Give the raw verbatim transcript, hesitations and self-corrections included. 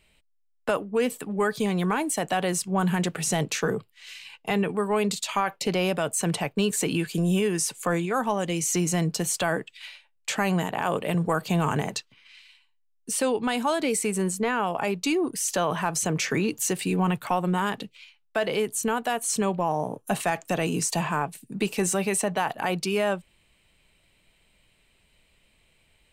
But with working on your mindset, that is one hundred percent true. And we're going to talk today about some techniques that you can use for your holiday season to start trying that out and working on it. So my holiday seasons now, I do still have some treats, if you want to call them that, but it's not that snowball effect that I used to have. Because like I said, that idea of